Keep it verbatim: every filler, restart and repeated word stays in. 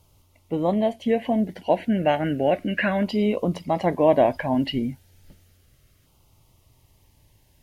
Besonders hiervon betroffen waren Wharton County und Matagorda County.